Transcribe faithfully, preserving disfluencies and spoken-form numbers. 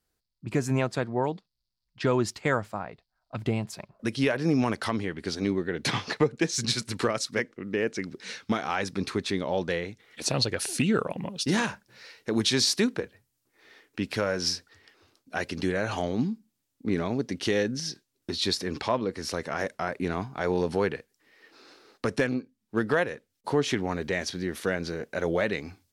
Because in the outside world, Joe is terrified of dancing. Like, yeah, I didn't even want to come here because I knew we were going to talk about this and just the prospect of dancing. My eyes been twitching all day. It sounds like a fear almost. Yeah, which is stupid because I can do it at home, you know, with the kids. It's just in public. It's like, I, I, you know, I will avoid it. But then regret it. Of course you'd want to dance with your friends at a wedding.